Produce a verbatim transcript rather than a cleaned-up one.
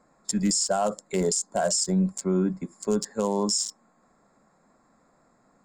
To the southeast, passing through the foothills